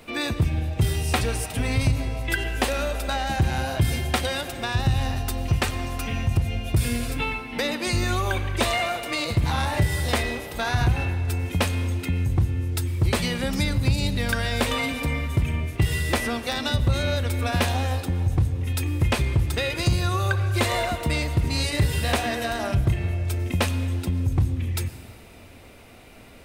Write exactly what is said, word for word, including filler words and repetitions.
It's just me, your body and mine. Baby, you give me ice and fire. You're giving me wind and rain. You're some kind of butterfly. Baby, you give me midnight.